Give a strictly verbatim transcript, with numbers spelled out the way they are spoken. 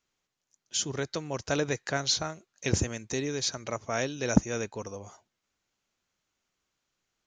Sus restos mortales descansan el cementerio de San Rafael de la ciudad de Córdoba.